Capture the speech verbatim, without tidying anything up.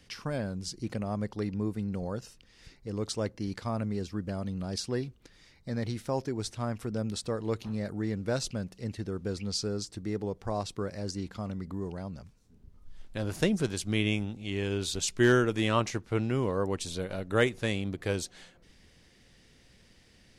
trends economically moving north. It looks like the economy is rebounding nicely, and that he felt it was time for them to start looking at reinvestment into their businesses to be able to prosper as the economy grew around them. Now, the theme for this meeting is the spirit of the entrepreneur, which is a, a great theme because